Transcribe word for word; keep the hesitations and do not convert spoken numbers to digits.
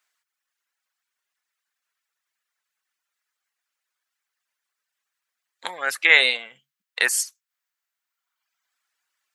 No, es que es